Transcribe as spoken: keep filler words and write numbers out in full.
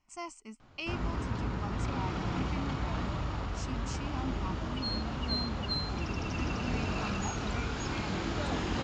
Princess is able to do what's right even should she unhappily leave her.